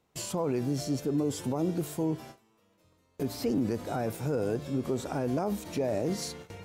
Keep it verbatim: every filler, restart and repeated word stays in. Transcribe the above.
Sorry, this is the most wonderful thing that I've heard, because I love jazz.